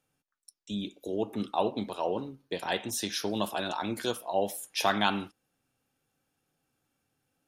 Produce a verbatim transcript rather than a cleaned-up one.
Die Roten Augenbrauen bereiten sich schon auf einen Angriff auf Chang'an.